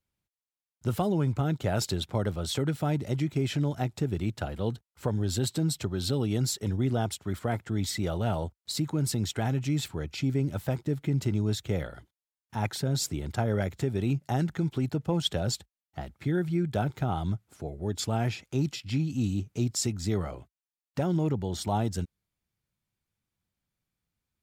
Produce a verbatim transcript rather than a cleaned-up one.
The following podcast is part of a certified educational activity titled From Resistance to Resilience in Relapsed Refractory C L L, Sequencing Strategies for Achieving Effective Continuous Care. Access the entire activity and complete the post-test at peerreview.com forward slash HGE860. Downloadable slides and